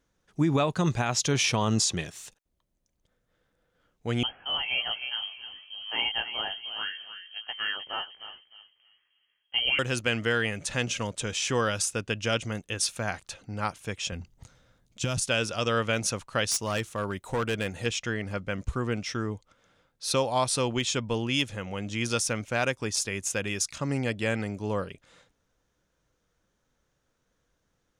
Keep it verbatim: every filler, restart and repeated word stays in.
We welcome Pastor Sean Smith. When you the Lord has been very intentional to assure us that the judgment is fact, not fiction. Just as other events of Christ's life are recorded in history and have been proven true, so also we should believe him when Jesus emphatically states that he is coming again in glory.